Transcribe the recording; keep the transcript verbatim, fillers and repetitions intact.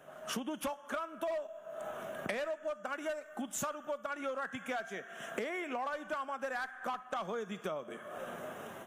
শুধু চক্রান্ত, এর উপর দাঁড়িয়ে কুৎসার উপর দাঁড়িয়ে ওরা টিকে আছে। এই লড়াইটা আমাদের এক কাট্টা হয়ে দিতে হবে।